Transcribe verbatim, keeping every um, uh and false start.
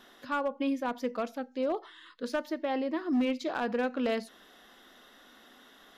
आप अपने हिसाब से कर सकते हो। तो सबसे पहले ना मिर्च, अदरक, लहसुन